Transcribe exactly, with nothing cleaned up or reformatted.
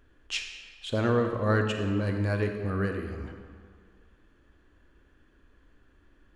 Center of arch in magnetic meridian.